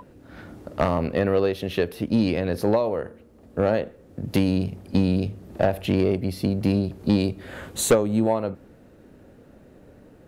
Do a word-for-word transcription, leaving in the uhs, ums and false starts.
um, in relationship to E, and it's lower, right? D, E, F, G, A, B, C, D, E. So you want to